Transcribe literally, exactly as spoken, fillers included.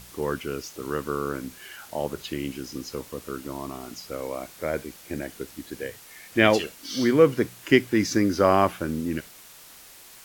gorgeous, the river and all the changes and so forth are going on. So uh, glad to connect with you today. Now, we love to kick these things off and, you know,